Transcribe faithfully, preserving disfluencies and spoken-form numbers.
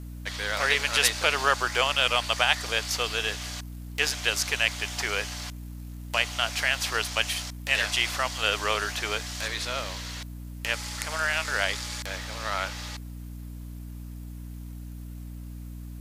Like or even just put a rubber donut on the back of it so that it isn't as connected to it. Might not transfer as much energy yeah. from the rotor to it. Maybe so. Yep, coming around right. Okay, coming right.